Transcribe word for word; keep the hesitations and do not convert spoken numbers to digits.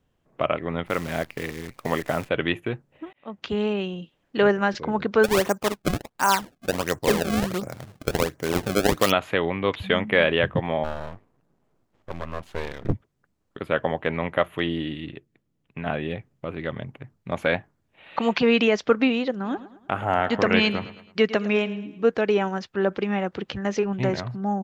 para alguna enfermedad que, como el cáncer, ¿viste? Ok. Lo ves más como que podrías aportar a como que por, el mundo. O sea, perfecto. Yo siento que con la segunda opción quedaría como, como no sé, o sea, como que nunca fui nadie, básicamente. No sé. Como que vivirías por vivir, ¿no? Ajá, Yo correcto. también, yo también votaría más por la primera, porque en la Sí, segunda es ¿no? como